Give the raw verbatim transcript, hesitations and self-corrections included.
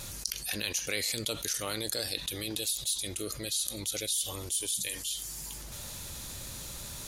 Ein entsprechender Beschleuniger hätte mindestens den Durchmesser unseres Sonnensystems.